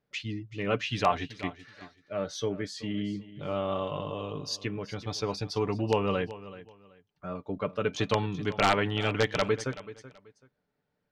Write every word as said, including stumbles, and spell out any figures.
nejlepší zážitky uh, souvisí uh, s tím, o čem jsme se vlastně celou dobu bavili. Uh, koukám tady při tom vyprávění na dvě krabice.